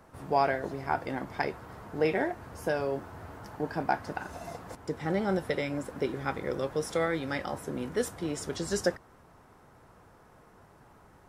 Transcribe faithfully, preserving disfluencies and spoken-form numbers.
water we have in our pipe later, so we'll come back to that. Depending on the fittings that you have at your local store, you might also need this piece, which is just a